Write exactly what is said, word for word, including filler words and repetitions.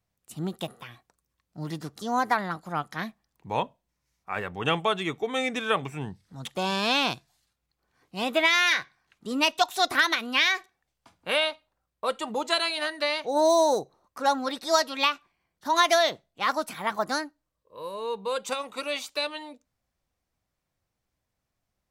재밌겠다. 우리도 끼워달라 그럴까? 뭐? 아야 모냥 빠지게 꼬맹이들이랑 무슨. 어때? 얘들아, 니네 쪽수 다 맞냐? 에? 어, 좀 모자라긴 한데. 오, 그럼 우리 끼워줄래? 형아들 야구 잘하거든. 어, 뭐 전 그러시다면.